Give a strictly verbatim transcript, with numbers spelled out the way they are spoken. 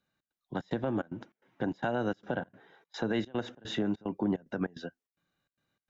La seva amant, cansada d'esperar, cedeix a les pressions del cunyat de mesa.